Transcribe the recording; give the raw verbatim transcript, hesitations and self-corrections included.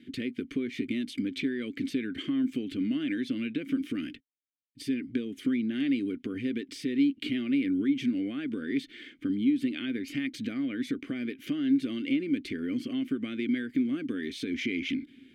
take the push against material considered harmful to minors on a different front. Senate Bill three ninety would prohibit city, county, and regional libraries from using either tax dollars or private funds on any materials offered by the American Library Association.